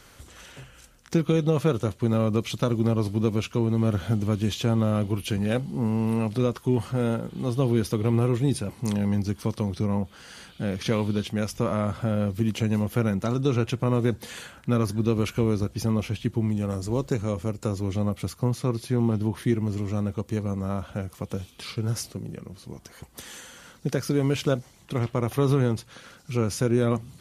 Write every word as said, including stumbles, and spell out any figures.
Tylko jedna oferta wpłynęła do przetargu na rozbudowę szkoły numer dwadzieścia na Górczynie. W dodatku, no znowu jest ogromna różnica między kwotą, którą chciało wydać miasto, a wyliczeniem oferenta. Ale do rzeczy, panowie, na rozbudowę szkoły zapisano sześć i pół miliona złotych, a oferta złożona przez konsorcjum dwóch firm z Różanek opiewa na kwotę trzynaście milionów złotych. I tak sobie myślę, trochę parafrazując, że serial